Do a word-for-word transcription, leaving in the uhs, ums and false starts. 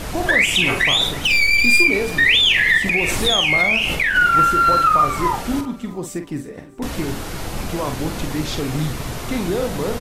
Como assim, Fábio? Isso mesmo. Se você amar, você pode fazer tudo o que você quiser. Por quê? Porque o amor te deixa livre. Quem ama,